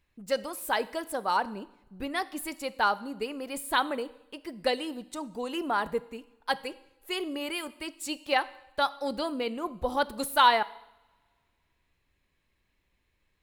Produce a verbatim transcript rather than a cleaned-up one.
ਜਦੋਂ ਸਾਈਕਲ ਸਵਾਰ ਨੇ ਬਿਨਾਂ ਕਿਸੇ ਚੇਤਾਵਨੀ ਦੇ ਮੇਰੇ ਸਾਹਮਣੇ ਇੱਕ ਗਲੀ ਵਿੱਚੋਂ ਗੋਲੀ ਮਾਰ ਦਿੱਤੀ ਅਤੇ ਫਿਰ ਮੇਰੇ ਉੱਤੇ ਚੀਕਿਆ ਤਾਂ ਉਦੋਂ ਮੈਨੂੰ ਬਹੁਤ ਗੁੱਸਾ ਆਇਆ।